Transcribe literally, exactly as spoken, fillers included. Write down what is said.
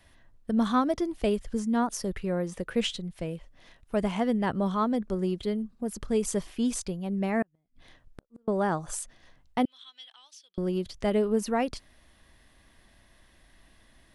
The Mohammedan faith was not so pure as the Christian faith, for the heaven that Muhammad believed in was a place of feasting and merriment, but little else, and Muhammad also believed that it was right